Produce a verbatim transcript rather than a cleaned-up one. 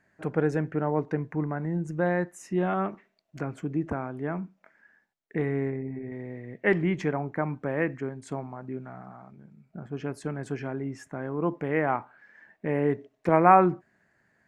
Per esempio una volta in pullman in Svezia, dal sud Italia, e, e lì c'era un campeggio, insomma, di una- un'associazione socialista europea. E tra l'altro